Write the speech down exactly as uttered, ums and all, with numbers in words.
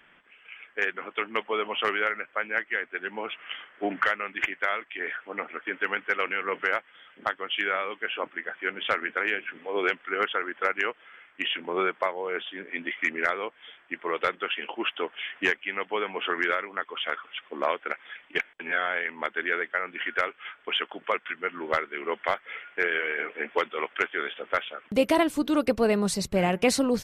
Eh, nosotros no podemos olvidar en España que tenemos un canon digital que, bueno, recientemente la Unión Europea ha considerado que su aplicación es arbitraria y su modo de empleo es arbitrario y su modo de pago es indiscriminado y por lo tanto es injusto. Y aquí no podemos olvidar una cosa con la otra. Y España en materia de canon digital pues ocupa el primer lugar de Europa eh, en cuanto a los precios de esta tasa. De cara al futuro, ¿qué podemos esperar? ¿Qué soluciones